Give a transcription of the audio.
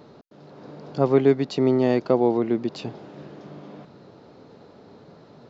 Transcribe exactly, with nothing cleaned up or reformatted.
а вы любите меня и кого вы любите